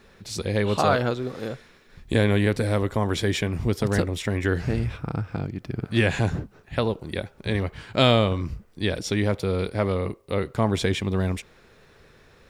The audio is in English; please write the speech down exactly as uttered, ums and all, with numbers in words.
to say, hey, what's hi, up? How's it going? Yeah. Yeah, I know you have to have a conversation with a what's random up? stranger. Hey, hi, how you doing? Yeah. Hello. Yeah. Anyway. Um, yeah. So you have to have a, a conversation with a random